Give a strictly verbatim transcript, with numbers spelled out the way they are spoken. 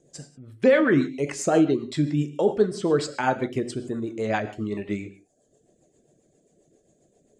It's very exciting to the open source advocates within the A I community